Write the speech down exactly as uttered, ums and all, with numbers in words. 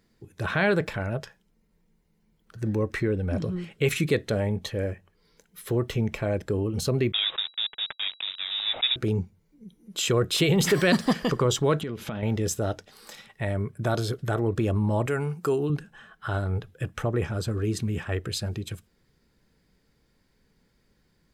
the higher the carat, the more pure the metal. Mm-hmm. If you get down to fourteen karat gold, and somebody been shortchanged a bit, because what you'll find is that um, that is that will be a modern gold, and it probably has a reasonably high percentage of